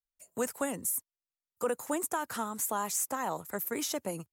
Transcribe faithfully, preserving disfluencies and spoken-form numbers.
with Quince. Go to quince.com slash style for free shipping